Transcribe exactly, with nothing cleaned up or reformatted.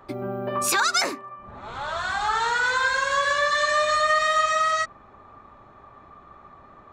勝負。